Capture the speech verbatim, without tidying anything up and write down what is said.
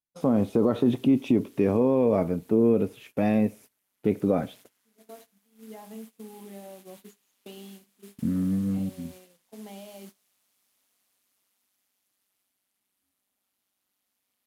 Você gosta de que tipo? Terror, aventura, suspense? O que que tu gosta? Eu gosto de aventura, gosto de suspense, Hum, é, comédia.